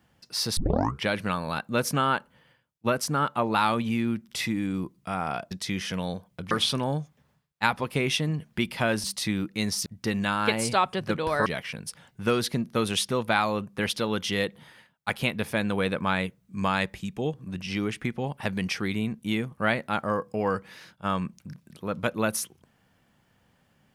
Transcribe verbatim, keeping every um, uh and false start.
judgment on that. Let's not let's not allow you to uh, institutional personal application because to inst- deny Get stopped at the, the door projections. Those can those are still valid. They're still legit. I can't defend the way that my my people, the Jewish people, have been treating you, right? Or or um, but let's